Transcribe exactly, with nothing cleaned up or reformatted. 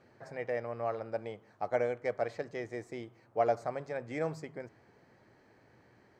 vaccinate అయిన వాళ్ళందరినీ అక్కడక్కడికే పరీక్షలు చేసేసి వాళ్ళకు సంబంధించిన జీనోమ్ సీక్వెన్స్